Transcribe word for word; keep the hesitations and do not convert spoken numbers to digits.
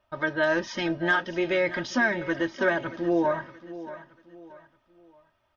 However, though, seemed not to be very concerned with the threat of war.